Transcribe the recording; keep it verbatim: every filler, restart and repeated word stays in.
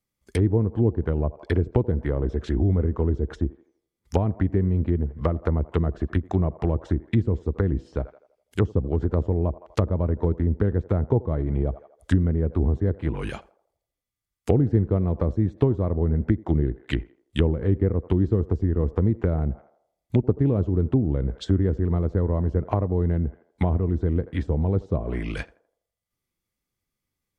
Ei voinut luokitella edes potentiaaliseksi huumerikolliseksi, vaan pitemminkin välttämättömäksi pikkunappulaksi isossa pelissä, jossa vuositasolla takavarikoitiin pelkästään kokaiinia kymmeniä tuhansia kiloja. Poliisin kannalta siis toisarvoinen pikkunilkki, jolle ei kerrottu isoista siirroista mitään, mutta tilaisuuden tullen syrjäsilmällä seuraamisen arvoinen mahdolliselle isommalle saaliille.